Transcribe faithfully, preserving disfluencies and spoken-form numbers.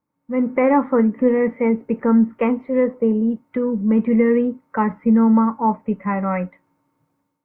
When parafollicular cells become cancerous they lead to medullary carcinoma of the thyroid.